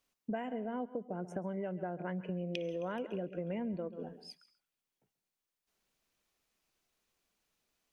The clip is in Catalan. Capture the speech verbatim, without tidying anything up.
Va arribar a ocupar el segon lloc del rànquing individual i el primer en dobles.